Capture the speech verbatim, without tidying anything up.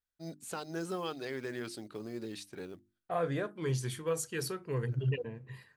Sen ne zaman evleniyorsun? Konuyu değiştirelim. Abi yapma işte şu baskıya sokma beni.